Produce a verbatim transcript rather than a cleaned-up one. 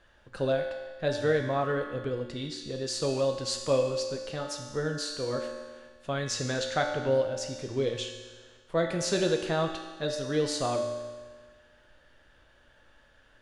Collect has very moderate abilities, yet is so well disposed that Count Bernstorff finds him as tractable as he could wish, for I consider the Count as the real sovereign.